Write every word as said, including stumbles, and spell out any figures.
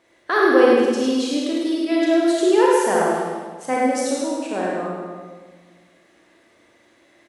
"I'm going to teach you to keep your jokes to yourself," said Mister Hoopdriver.